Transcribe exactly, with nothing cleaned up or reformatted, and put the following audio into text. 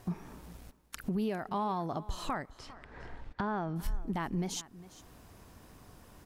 we are all a part of that mission.